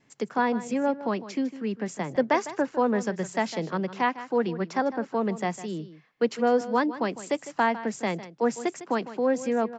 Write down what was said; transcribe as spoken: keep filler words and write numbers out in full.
declined zero point two three percent. The best performers of the session on the C A C forty were Teleperformance S E, which rose one point six five percent or six point four zero